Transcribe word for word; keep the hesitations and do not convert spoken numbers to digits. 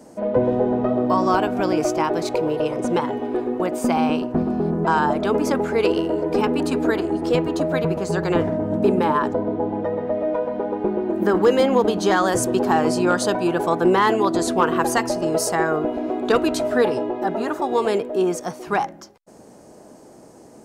A lot of really established comedians, men, would say, uh, don't be so pretty, you can't be too pretty, you can't be too pretty because they're gonna be mad. The women will be jealous because you're so beautiful, the men will just want to have sex with you, so don't be too pretty. A beautiful woman is a threat.